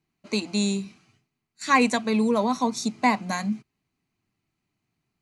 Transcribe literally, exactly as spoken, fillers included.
ติดีใครจะไปรู้หรอว่าเขาคิดแบบนั้น